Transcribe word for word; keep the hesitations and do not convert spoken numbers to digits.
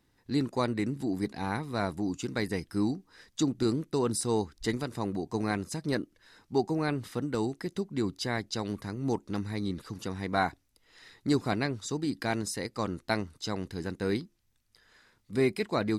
Liên quan đến vụ Việt Á và vụ chuyến bay giải cứu, Trung tướng Tô Ân Sô, Chánh Văn phòng Bộ Công an xác nhận Bộ Công an phấn đấu kết thúc điều tra trong tháng một năm hai nghìn không trăm hai mươi ba. Nhiều khả năng số bị can sẽ còn tăng trong thời gian tới. Về kết quả điều